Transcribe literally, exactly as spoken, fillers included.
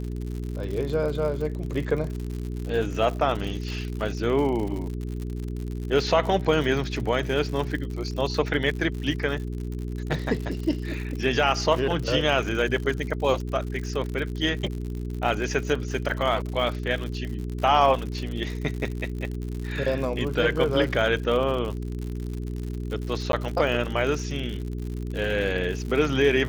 Aí já, já, já complica, né? Exatamente. Mas eu... Eu só acompanho mesmo futebol, entendeu? Senão, fico... Senão o sofrimento triplica, né? A gente já sofre com o time às vezes, aí depois tem que apostar, tem que sofrer, porque às vezes você, você tá com a, com a fé no time tal, no time... É, não, então é complicado, então eu tô só acompanhando, mas assim, é, esse brasileiro aí